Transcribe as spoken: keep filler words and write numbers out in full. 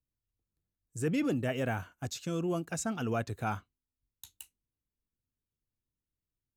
Zabibin da'ira a cikin ruwan ƙasan Alwatika.